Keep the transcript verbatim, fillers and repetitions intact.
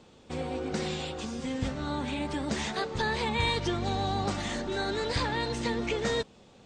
힘들어해도 아파해도 너는 항상 그